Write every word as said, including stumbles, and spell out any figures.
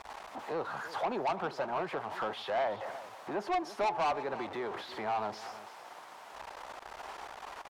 Ugh, twenty-one percent ownership of First J. This one's still probably going to be duped, to be honest.